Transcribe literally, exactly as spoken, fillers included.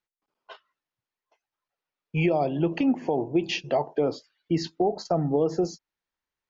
You're looking for witch-doctors. He spoke some verses.